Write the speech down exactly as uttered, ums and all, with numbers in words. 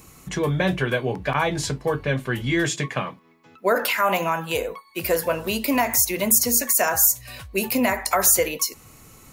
to a mentor that will guide and support them for years to come. We're counting on you, because when we connect students to success, we connect our city to